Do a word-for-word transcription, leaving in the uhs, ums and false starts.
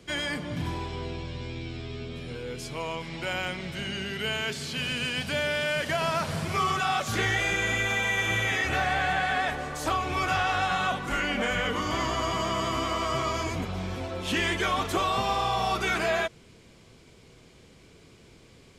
성당들의 시대가 무너지네. 성문 앞을 메운 이교도들의